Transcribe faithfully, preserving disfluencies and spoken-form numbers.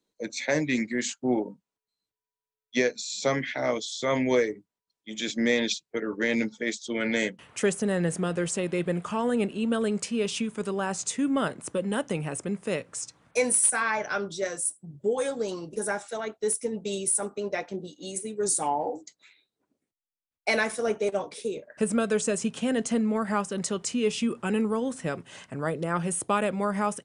attending your school, yet somehow, some way, you just managed to put a random face to a name. Tristan and his mother say they've been calling and emailing T S U for the last two months, but nothing has been fixed. Inside, I'm just boiling because I feel like this can be something that can be easily resolved. And I feel like they don't care. His mother says he can't attend Morehouse until T S U unenrolls him. And right now, his spot at Morehouse